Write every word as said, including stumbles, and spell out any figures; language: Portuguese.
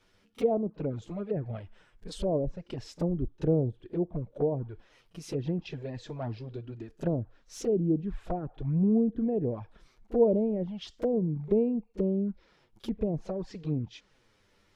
que é no trânsito, uma vergonha. Pessoal, essa questão do trânsito, eu concordo que se a gente tivesse uma ajuda do Detran, seria de fato muito melhor. Porém, a gente também tem que pensar o seguinte,